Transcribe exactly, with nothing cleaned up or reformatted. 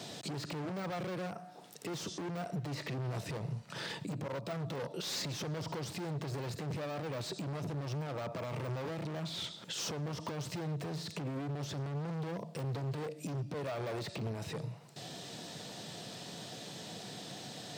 y es que una barrera es una discriminación y, por lo tanto, si somos conscientes de la existencia de barreras y no hacemos nada para removerlas, somos conscientes que vivimos en un mundo en donde impera la discriminación.